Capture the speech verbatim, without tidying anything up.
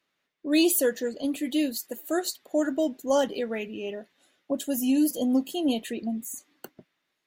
Researchers introduced the first portable blood irradiator, which was used in leukemia treatments.